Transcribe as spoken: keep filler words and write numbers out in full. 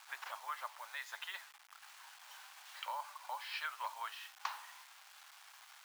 Leite de arroz japonês aqui. Ó, ó o cheiro do arroz.